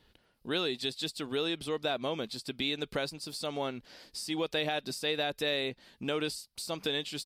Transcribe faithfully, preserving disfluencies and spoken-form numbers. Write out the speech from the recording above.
Really, just, just to really absorb that moment, just to be in the presence of someone, see what they had to say that day, notice something interesting